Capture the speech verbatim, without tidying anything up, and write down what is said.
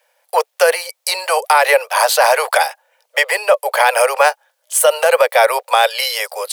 उत्तरी इन्डो-आर्यन भाषाहरूका विभिन्न उखानहरूमा सन्दर्भका रूपमा लिइएको छ।